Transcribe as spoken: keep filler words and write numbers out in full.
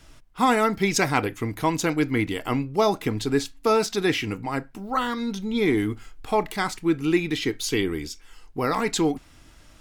Hi, I'm Peter Haddock from Content with Media, and welcome to this first edition of my brand new Podcast with Leadership series, where I talk